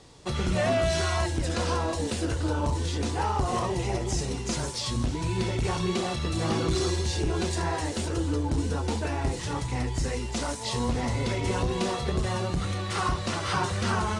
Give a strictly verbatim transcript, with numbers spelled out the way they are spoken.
But the yeah, to the hole, to the glow, you know. Cats ain't touching me, they got me laughing at them. Gucci on the tag, to the Louis double bag. No cats ain't touching me, they got me laughing at them. Ha ha ha ha.